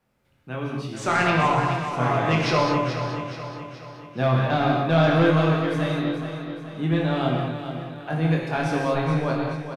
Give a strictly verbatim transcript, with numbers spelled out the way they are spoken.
That wasn't cheap. Signing off. Uh, Nick Shaw. No, um, no, I really love what you're saying. Even, um, I think that ties so well. Even what.